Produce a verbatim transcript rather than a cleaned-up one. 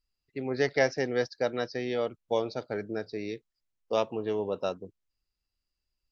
कि मुझे कैसे इन्वेस्ट करना चाहिए और कौन सा खरीदना चाहिए, तो आप मुझे वो बता दो।